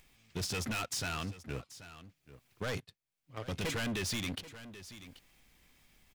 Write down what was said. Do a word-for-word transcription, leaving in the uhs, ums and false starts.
This does not sound, does not sound great. Well, but the trend is eating. Trend is eating.